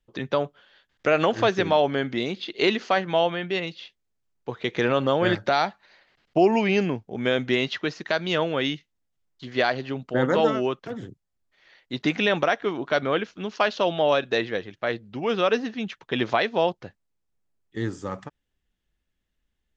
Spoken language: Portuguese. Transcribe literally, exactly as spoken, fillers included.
Então, para não fazer mal Perfeito. ao meio ambiente, ele faz mal ao meio ambiente. Porque, querendo ou não, ele É, tá poluindo o meio ambiente com esse caminhão aí que viaja de um é ponto ao outro. verdade. E tem que lembrar que o o caminhão ele não faz só uma hora e dez viagens, ele faz duas horas e vinte, porque ele vai e volta. Exatamente.